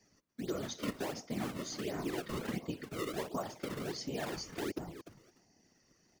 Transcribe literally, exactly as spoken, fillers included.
Donostiko aste nagusia amaitu aurretik Bilboko aste nagusia hasten da.